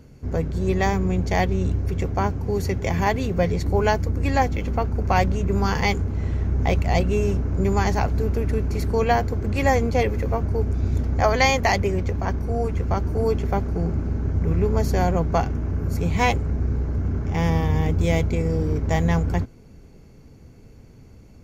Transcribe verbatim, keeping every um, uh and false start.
Pergilah mencari cucuk paku setiap hari. Balik sekolah tu pergilah cucuk paku. Pagi Jumaat, hari Jumaat Sabtu tu cuti sekolah tu, pergilah mencari cucuk paku. Lawak lain tak ada cucuk paku, cucuk paku, cucuk paku. Dulu masa Robak sihat, uh, dia ada tanam kacang.